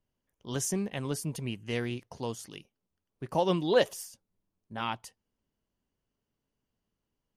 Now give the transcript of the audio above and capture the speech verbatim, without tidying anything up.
Listen and listen to me very closely. We call them lifts, not